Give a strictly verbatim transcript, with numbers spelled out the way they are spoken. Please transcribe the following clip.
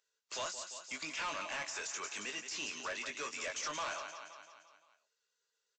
Plus, you can count on access to a committed team ready to go the extra mile.